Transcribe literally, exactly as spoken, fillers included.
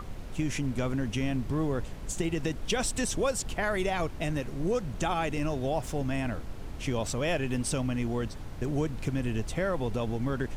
Execution Governor Jan Brewer stated that justice was carried out and that Wood died in a lawful manner. She also added, in so many words, that Wood committed a terrible double murder